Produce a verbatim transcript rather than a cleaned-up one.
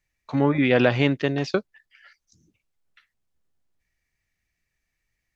cómo vivía la gente en eso.